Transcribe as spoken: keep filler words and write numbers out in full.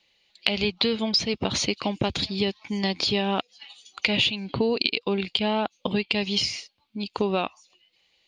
Elle est devancée par ses compatriotes Nadia Kravchenko et Olga Rukavishnikova.